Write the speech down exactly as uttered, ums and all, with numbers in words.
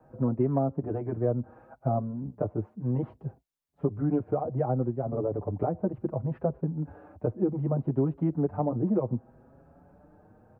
nur in dem Maße geregelt werden, ähm, dass es nicht zur Bühne für die eine oder die andere Seite kommt. Gleichzeitig wird auch nicht stattfinden, dass irgendjemand hier durchgeht mit Hammer und Sichel auf dem